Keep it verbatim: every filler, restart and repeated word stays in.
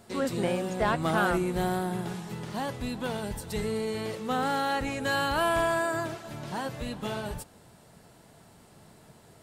with names dot com. Happy birthday, Marina. Happy birthday.